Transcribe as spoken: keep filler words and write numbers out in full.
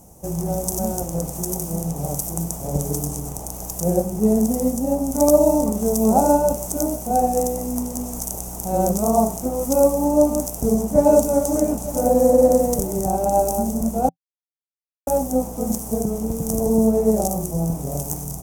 million gold you'll have to pay, and off to the woods together we'll stay, and then you'll consider the way I'm going.